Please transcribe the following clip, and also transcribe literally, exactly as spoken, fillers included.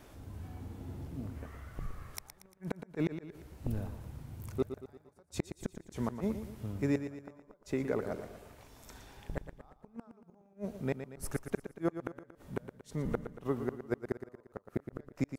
ఇది చేయగలగాలి. నేను స్క్రిప్ట్